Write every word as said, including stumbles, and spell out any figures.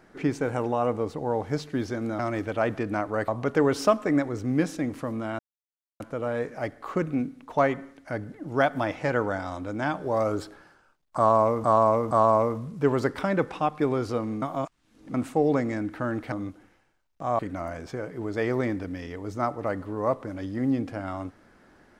piece that had a lot of those oral histories in the county that I did not recognize. But there was something that was missing from that that I, I couldn't quite uh, wrap my head around, and that was uh, uh, uh, there was a kind of populism uh, unfolding in Kern County. Uh, it was alien to me. It was not what I grew up in, a union town.